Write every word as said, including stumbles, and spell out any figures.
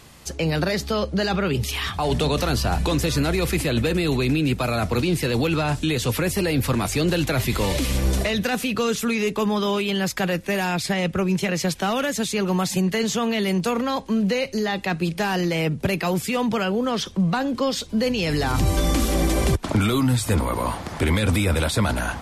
en el resto de la provincia. Autocotransa, concesionario oficial B M W Mini para la provincia de Huelva, les ofrece la información del tráfico. El tráfico es fluido y cómodo hoy en las carreteras eh, provinciales hasta ahora, es así algo más intenso en el entorno de la capital. Eh, precaución por algunos bancos de niebla. Lunes de nuevo, primer día de la semana.